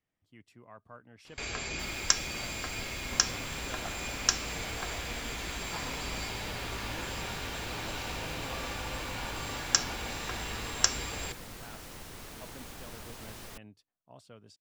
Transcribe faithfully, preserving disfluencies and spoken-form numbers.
Thank you to our partnership. Help them scale their business, and also this